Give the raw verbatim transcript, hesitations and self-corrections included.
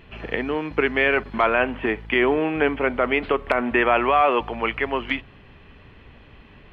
En un primer balance, que un enfrentamiento tan devaluado como el que hemos visto